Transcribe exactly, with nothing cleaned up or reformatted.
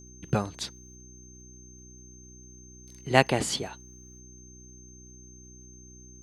peinte. L'acacia.